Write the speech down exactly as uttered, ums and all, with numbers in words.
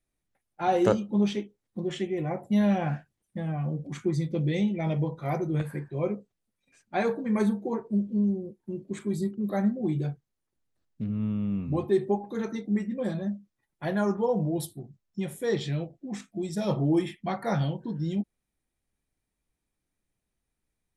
Tá. Aí, quando eu cheguei, quando eu cheguei lá, tinha, tinha um cuscuzinho também, lá na bancada do refeitório. Aí eu comi mais um, cor- um, um, um cuscuzinho com carne moída. Hum. Botei pouco porque eu já tinha comido de manhã, né? Aí na hora do almoço, pô, tinha feijão, cuscuz, arroz, macarrão, tudinho.